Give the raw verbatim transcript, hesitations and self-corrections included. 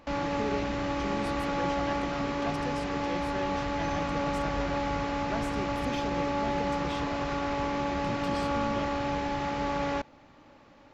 including Jews for Racial and Economic Justice, or J Fringe, and Idealist dot org. Rusty, officially, welcome to the show. Thank you so much.